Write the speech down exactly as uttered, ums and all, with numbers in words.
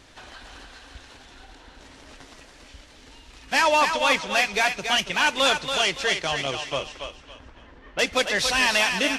Now I walked away from that and got to thinking, I'd love to play a trick on those folks. They put their sign out and didn't